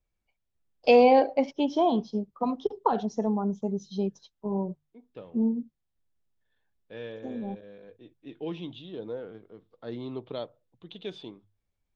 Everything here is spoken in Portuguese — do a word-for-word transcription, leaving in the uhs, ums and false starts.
Eu, eu fiquei, gente, como que pode um ser humano ser desse jeito? Tipo, Então, hum, sei lá. é, e- e hoje em dia, né, aí indo pra... Por que que assim?